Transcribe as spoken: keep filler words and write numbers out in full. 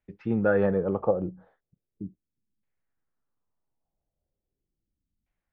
ستين بقى يعني اللقاء.